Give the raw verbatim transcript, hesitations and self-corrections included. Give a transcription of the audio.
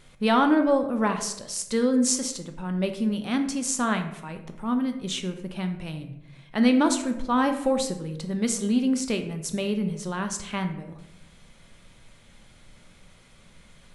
The Honourable Erastus still insisted upon making the anti-sign fight the prominent issue of the campaign, and they must reply forcibly to the misleading statements made in his last handbill.